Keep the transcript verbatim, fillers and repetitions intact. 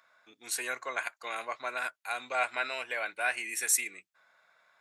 Un señor con las con ambas manos ambas manos levantadas y dice cine.